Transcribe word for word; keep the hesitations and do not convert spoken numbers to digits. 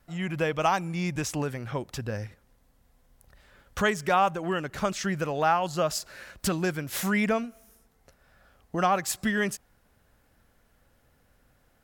you today, but I need this living hope today. Praise God that we're in a country that allows us to live in freedom. We're not experiencing